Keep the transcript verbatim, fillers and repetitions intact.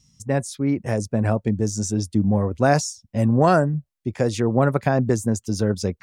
NetSuite has been helping businesses do more with less. And one, because your one-of-a-kind business deserves a